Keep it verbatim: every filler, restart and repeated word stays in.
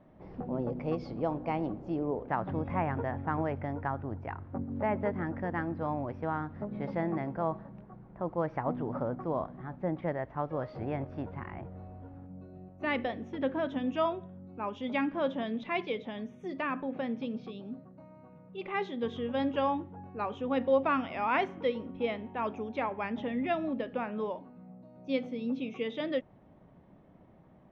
我们也可以使用干影记录，找出太阳的方位跟高度角。在这堂课当中，我希望学生能够透过小组合作，然后正确的操作实验器材。在本次的课程中，老师将课程拆解成四大部分进行。一开始的十分钟，老师会播放 L S 的影片到主角完成任务的段落，借此引起学生的